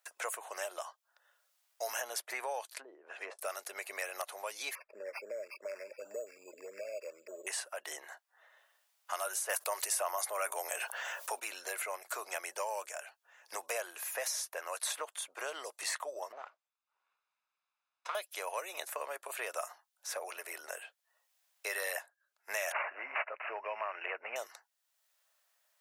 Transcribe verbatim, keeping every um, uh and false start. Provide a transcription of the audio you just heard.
professionella. Om hennes privatliv visste han inte mycket mer än att hon var gift med finansmannen och mångmiljonären Boris Ardin. Han hade sett dem tillsammans några gånger på bilder från kungamiddagar, Nobelfesten och ett slottsbröllop i Skåne. Tack, jag har inget för mig på fredag, sa Olle Willner. Är det näsvist att fråga om anledningen?